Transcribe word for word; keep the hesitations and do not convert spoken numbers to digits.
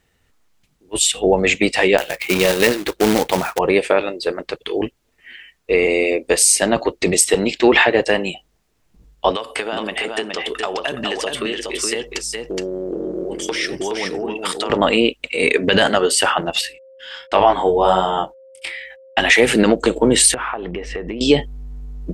بص، هو مش بيتهيأ لك، هي لازم تكون نقطة محورية فعلا زي ما انت بتقول. إيه، بس انا كنت مستنيك تقول حاجة تانية ادق بقى من حتة تطوير او قبل تطوير الذات، ونخش جوه ونقول اخترنا ايه, إيه بدأنا بالصحة النفسية. طبعا هو انا شايف ان ممكن يكون الصحة الجسدية